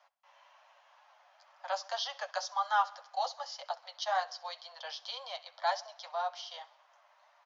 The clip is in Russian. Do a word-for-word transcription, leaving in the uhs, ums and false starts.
Расскажи, как космонавты в космосе отмечают свой день рождения и праздники вообще.